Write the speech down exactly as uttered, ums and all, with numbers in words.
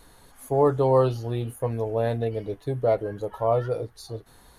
Four doors lead from the landing into two bedrooms, a closet,